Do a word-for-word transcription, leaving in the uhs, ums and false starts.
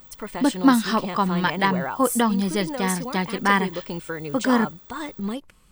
Bậc mang hậu còn mặt đam hội đo nhà dân cha cha chết ba rồi. Bậc